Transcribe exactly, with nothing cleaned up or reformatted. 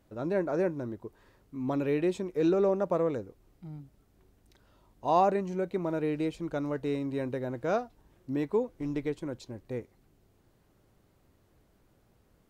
అదే అదే అంటున్నాను మీకు, మన రేడియేషన్ ఎల్లోలో ఉన్నా పర్వాలేదు, ఆరెంజ్లోకి మన రేడియేషన్ కన్వర్ట్ అయ్యింది అంటే కనుక మీకు ఇండికేషన్ వచ్చినట్టే.